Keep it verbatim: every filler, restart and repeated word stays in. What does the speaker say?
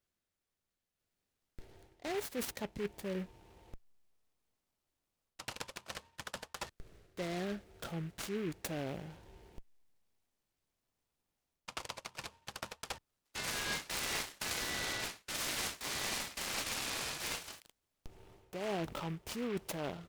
Erstes Kapitel. Der Computer. Der Computer.